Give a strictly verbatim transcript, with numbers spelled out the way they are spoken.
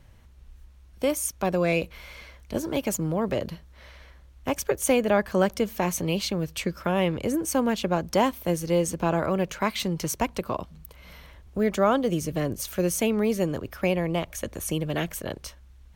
This, by the way, doesn't make us morbid. Experts say that our collective fascination with true crime isn't so much about death as it is about our own attraction to spectacle. We're drawn to these events for the same reason that we crane our necks at the scene of an accident.